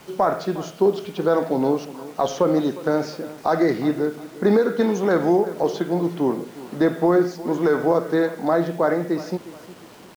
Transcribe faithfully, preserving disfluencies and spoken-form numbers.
partidos todos que tiveram conosco, a sua militância aguerrida, primeiro que nos levou ao segundo turno, depois nos levou a ter mais de quarenta e cinco